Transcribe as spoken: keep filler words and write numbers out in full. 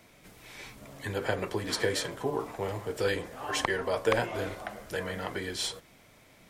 end up having to plead his case in court. Well, if they are scared about that, then they may not be as